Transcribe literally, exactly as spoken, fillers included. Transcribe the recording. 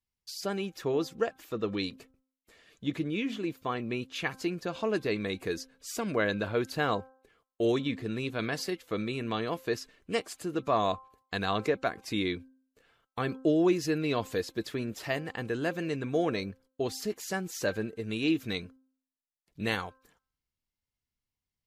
Sunny Tours rep for the week. You can usually find me chatting to holidaymakers somewhere in the hotel, or you can leave a message for me in my office next to the bar and I'll get back to you. I'm always in the office between ten and eleven in the morning or six and seven in the evening. Now,